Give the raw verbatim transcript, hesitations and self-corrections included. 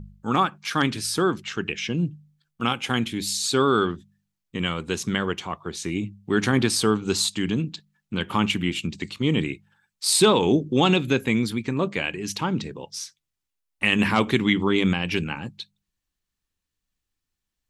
we're not trying to serve tradition. We're not trying to serve, you know, this meritocracy. We're trying to serve the student and their contribution to the community. So one of the things we can look at is timetables. And how could we reimagine that?